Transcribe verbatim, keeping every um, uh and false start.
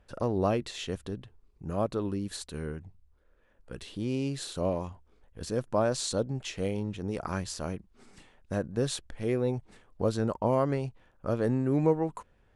A light shifted, not a leaf stirred, but he saw, as if by a sudden change in the eyesight, that this paling was an army of innumerable